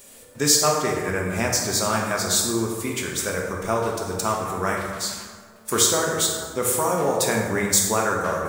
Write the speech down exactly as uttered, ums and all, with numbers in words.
This updated and enhanced design has a slew of features that have propelled it to the top of the rankings. For starters, the Frywall ten Green Splatter Guard